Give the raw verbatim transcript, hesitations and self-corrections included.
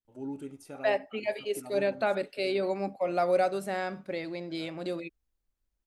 ho voluto iniziare a Beh, ti lavorare, infatti capisco in lavoro realtà perché io comunque ho lavorato sempre, quindi Eh, motivo per